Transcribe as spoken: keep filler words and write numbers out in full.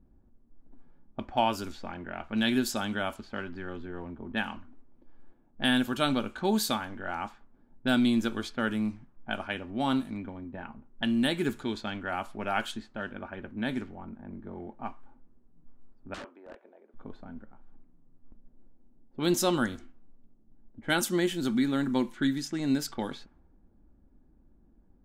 a positive sine graph. A negative sine graph will start at zero, zero, and go down. And if we're talking about a cosine graph, that means that we're starting at a height of one and going down. A negative cosine graph would actually start at a height of negative one and go up. So that would be like a negative cosine graph. So in summary, the transformations that we learned about previously in this course